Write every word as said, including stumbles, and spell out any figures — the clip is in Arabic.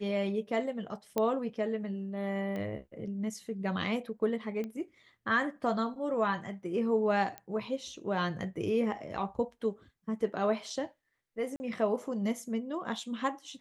يكلم الأطفال ويكلم ال- الناس في الجامعات وكل الحاجات دي عن التنمر، وعن قد ايه هو وحش، وعن قد ايه عقوبته هتبقى وحشة. لازم يخوفوا الناس منه عشان محدش